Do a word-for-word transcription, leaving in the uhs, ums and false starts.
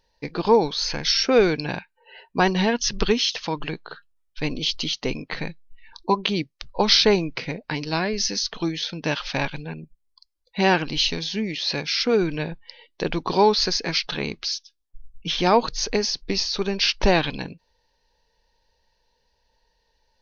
Großer, schöner, mein Herz bricht vor Glück, wenn ich dich denke. O gib, o schenke ein leises Grüßen der Fernen. Herrliche, süße, schöne, der du Großes erstrebst. Ich jauchz es bis zu den Sternen.